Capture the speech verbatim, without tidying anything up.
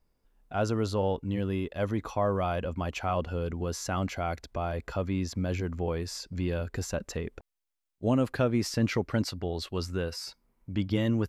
As a result, nearly every car ride of my childhood was soundtracked by Covey's measured voice via cassette tape. One of Covey's central principles was this: begin with